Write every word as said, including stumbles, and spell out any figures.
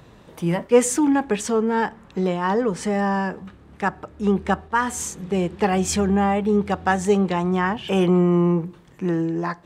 que es una persona leal, o sea, incapaz de traicionar, incapaz de engañar en la